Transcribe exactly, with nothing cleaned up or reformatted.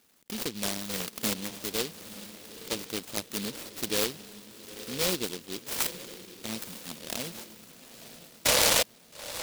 Peace of mind or plan yesterday, positive happiness today, negative things can arise.